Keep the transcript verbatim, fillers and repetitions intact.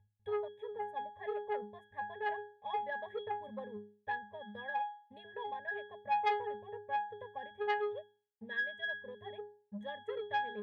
ତଥ୍ୟଙ୍କ ସମ୍ମୁଖରେ ଏକ ଉପସ୍ଥାପନାର ଅବ୍ୟବହିତ ପୂର୍ବରୁ ତାଙ୍କ ଦଳ ନିମ୍ନମାନର ଏକ ପ୍ରକଳ୍ପ ରିପୋର୍ଟ ପ୍ରସ୍ତୁତ କରିଥିଲା କି ମ୍ୟାନେଜର କ୍ରୋଧରେ ଜର୍ଜରିତ ହେଲେ।